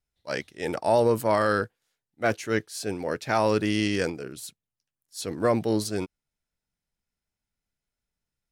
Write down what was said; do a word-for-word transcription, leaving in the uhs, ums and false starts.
like in all of our metrics and mortality, and there's some rumbles in